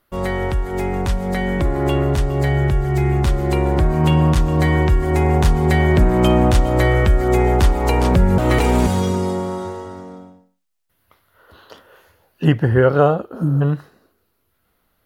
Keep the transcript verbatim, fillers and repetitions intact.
Liebe Hörerinnen,